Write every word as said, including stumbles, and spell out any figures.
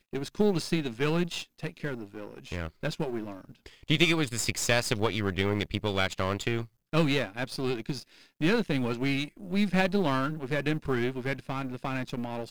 it was cool to see the village take care of the village. Yeah. That's what we learned. Do you think it was the success of what you were doing that people latched on to? Oh, yeah, absolutely. Because the other thing was we, we've had to learn, we've had to improve, we've had to find the financial models